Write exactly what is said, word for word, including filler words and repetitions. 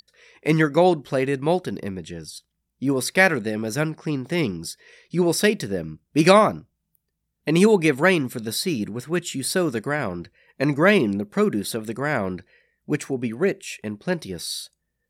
and your gold-plated molten images. You will scatter them as unclean things. You will say to them, Begone! And he will give rain for the seed with which you sow the ground, and grain the produce of the ground, which will be rich and plenteous.